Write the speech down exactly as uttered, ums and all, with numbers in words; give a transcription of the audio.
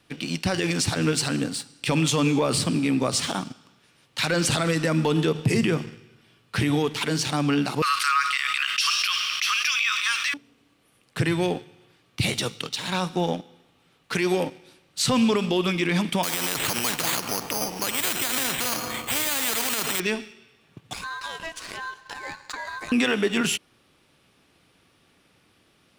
이렇게 이타적인 삶을 살면서 겸손과 섬김과 사랑, 다른 사람에 대한 먼저 배려, 그리고 다른 사람을 나보다 사랑하게 여기는 존중, 존중이 여겨야 돼요. 그리고 대접도 잘하고, 그리고 선물은 모든 길을 형통하게 해서 선물도 하고 또 뭐 이렇게 하면서 해야 여러분은 어떻게 돼요? 관계를 맺을 수